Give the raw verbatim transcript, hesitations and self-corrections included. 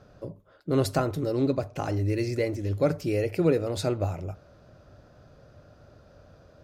nonostante una lunga battaglia dei residenti del quartiere che volevano salvarla.